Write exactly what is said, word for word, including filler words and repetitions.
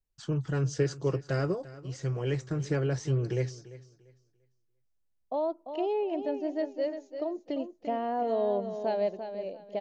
Es un francés cortado y se molestan si hablas inglés. Ok, entonces es, es complicado saber qué, qué